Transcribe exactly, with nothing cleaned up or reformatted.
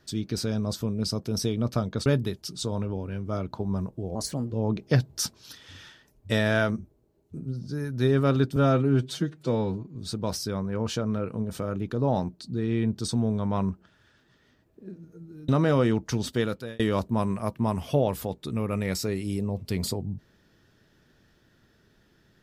Svikelse endast funnits att ens egna tankar Reddit, så har ni varit en välkommen oas från dag ett. Eh, det, det är väldigt väl uttryckt av Sebastian. Jag känner ungefär likadant. Det är inte så många man... När man har gjort trospelet är ju att man, att man har fått nörda ner sig i någonting som